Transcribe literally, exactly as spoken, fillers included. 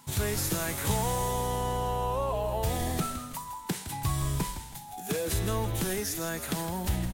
Place like home. There's no place like home.